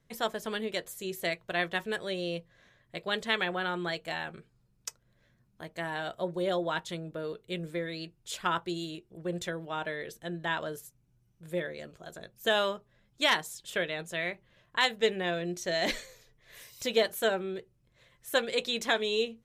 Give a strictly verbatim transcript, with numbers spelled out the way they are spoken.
Myself as someone who gets seasick, but I've definitely, like one time I went on like um like a, a whale watching boat in very choppy winter waters, and that was very unpleasant. So yes, short answer. I've been known to to get some some icky tummy